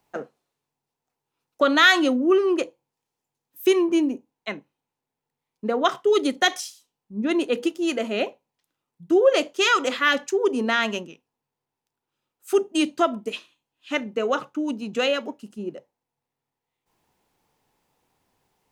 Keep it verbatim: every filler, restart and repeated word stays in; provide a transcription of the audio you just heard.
ko nange wulnge findindi en nde waxtuuji tati njoni e kikiiɗe hee duule keewɗe haa cuuɗi naange nge fuɗɗii toɓde hedde waxtuuji joyeɓo kikiiɗe